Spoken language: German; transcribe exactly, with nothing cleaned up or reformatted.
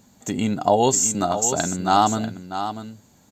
die ihn aus nach seinem Namen